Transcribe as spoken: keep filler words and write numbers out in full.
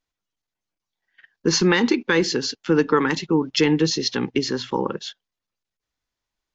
The semantic basis for the grammatical gender system is as follows.